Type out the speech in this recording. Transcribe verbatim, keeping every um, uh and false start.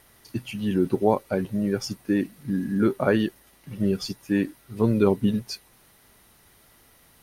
Étudie le droit à l'université Lehigh, l'université Vanderbilt.